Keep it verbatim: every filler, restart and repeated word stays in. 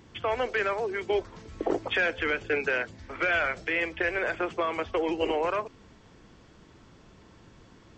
Pakistanın beynəlxalq hüquq çərçivəsində və B M T-nin əsasnaməsinə uyğun olaraq